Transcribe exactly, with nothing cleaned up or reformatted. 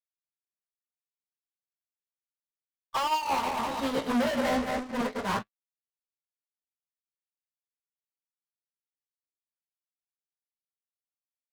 哦，就是五月三十日是吧？